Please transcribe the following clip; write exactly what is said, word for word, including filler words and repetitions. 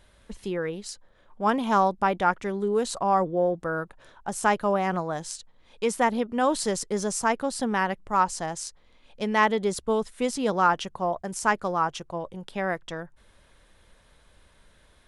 theories, one held by Doctor Louis R. Wolberg, a psychoanalyst, is that hypnosis is a psychosomatic process in that it is both physiological and psychological in character.